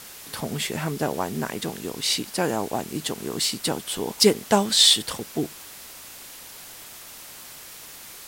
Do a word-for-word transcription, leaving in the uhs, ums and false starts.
同学他们在玩哪一种游戏，再来玩一种游戏叫做剪刀石头布。